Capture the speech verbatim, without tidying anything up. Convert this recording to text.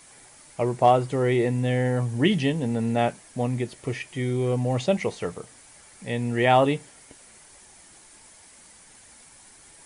a repository in their region, and then that one gets pushed to a more central server. In reality,